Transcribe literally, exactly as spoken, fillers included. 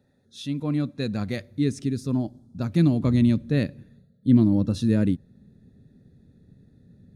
信仰によってだけ、イエス・キリストのだけのおかげによって今の私であり、